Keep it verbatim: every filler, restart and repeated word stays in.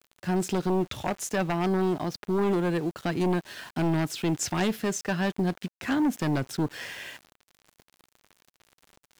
Kanzlerin trotz der Warnungen aus Polen oder der Ukraine an Nord Stream zwei festgehalten hat. Wie kam es denn dazu?